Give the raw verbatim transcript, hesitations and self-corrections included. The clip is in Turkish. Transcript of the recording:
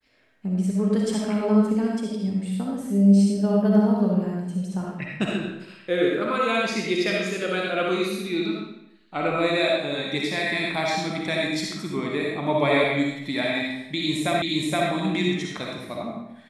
Ya biz burada çakallığı falan çekiyormuşuz ama sizin işiniz orada daha zor yani timsah. Evet ama yani işte geçen mesela ben arabayı sürüyordum. Arabayla e, geçerken karşıma bir tane çıktı böyle ama bayağı büyüktü. Yani bir insan bir insan boyunun bir buçuk katı falan.